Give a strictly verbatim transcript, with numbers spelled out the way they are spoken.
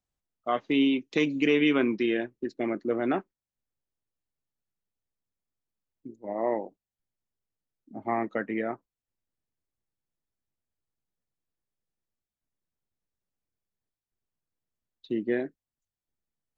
काफी thick gravy बनती है इसका मतलब है ना। वाह। हाँ कट गया। ठीक है।